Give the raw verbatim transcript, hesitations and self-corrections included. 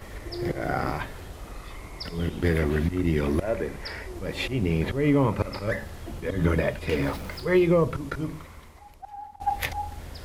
Uh, a little bit of remedial loving. But she needs. Where you going, Pup Pup? There go that tail. Where you going, Poop Poop?